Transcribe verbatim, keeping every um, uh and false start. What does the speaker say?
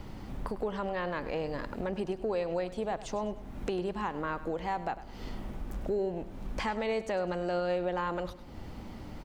คือกูทำงานหนักเองอะมันผิดที่กูเองเว้ยที่แบบช่วงปีที่ผ่านมากูแทบแบบกูแทบไม่ได้เจอมันเลยเวลามัน